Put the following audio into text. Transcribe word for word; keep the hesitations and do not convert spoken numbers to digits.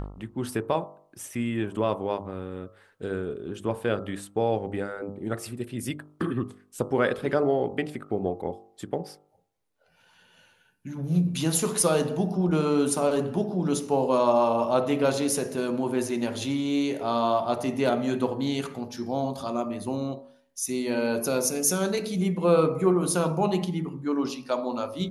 Du coup, je sais pas si je dois avoir, euh, euh, je dois faire du sport ou bien une activité physique. Ça pourrait être également bénéfique pour mon corps. Tu penses? Oui, bien sûr que ça aide beaucoup le, ça aide beaucoup le sport à, à dégager cette euh, mauvaise énergie, à, à t'aider à mieux dormir quand tu rentres à la maison. C'est euh, ça- c'est c'est un équilibre biolo, c'est un bon équilibre biologique à mon avis.